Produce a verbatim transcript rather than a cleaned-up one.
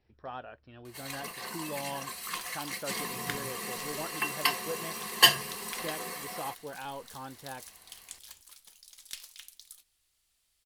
product. You know, we've done that for too long. Time to start getting serious. So if we're wanting to do heavy equipment, check the software out, contact